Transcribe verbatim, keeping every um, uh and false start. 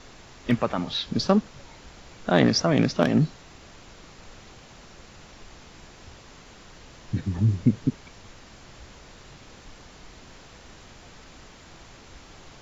empatamos. ¿Listo? Está bien, está bien, está bien.